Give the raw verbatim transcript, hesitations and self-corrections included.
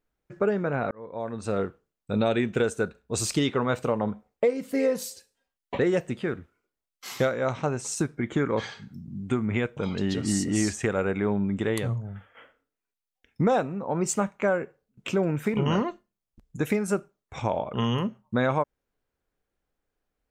hjälpa dig med det här? Och Arnold så här, not interested. Och så skriker de efter honom, atheist! Det är jättekul. Jag, jag hade superkul åt dumheten oh, i, i, i hela religion-grejen. Oh. Men om vi snackar klonfilmer. Mm. Det finns ett par. Mm. Men jag har